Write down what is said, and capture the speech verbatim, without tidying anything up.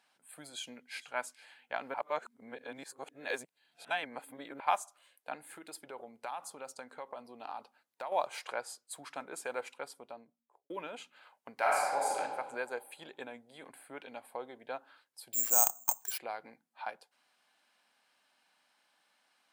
physischen Stress. Ja, und wenn du aber nicht und hast, dann führt es wiederum dazu, dass dein Körper in so eine Art Dauerstresszustand ist. Ja, der Stress wird dann chronisch und das kostet einfach sehr, sehr viel Energie und führt in der Folge wieder zu dieser Abgeschlagenheit.